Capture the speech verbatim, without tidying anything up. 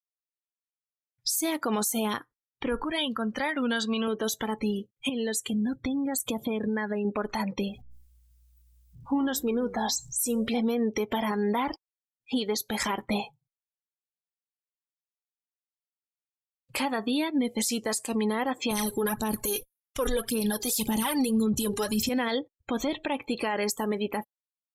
Sea como sea, procura encontrar unos minutos para ti en los que no tengas que hacer nada importante. Unos minutos simplemente para andar y despejarte. Cada día necesitas caminar hacia alguna parte, por lo que no te llevará ningún tiempo adicional poder practicar esta meditación.